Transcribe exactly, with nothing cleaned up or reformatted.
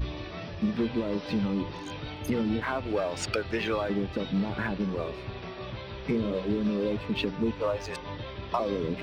visualize, you know, you know, you have wealth, but visualize yourself not having wealth. You know, you're in a relationship, visualize yourself out of a relationship.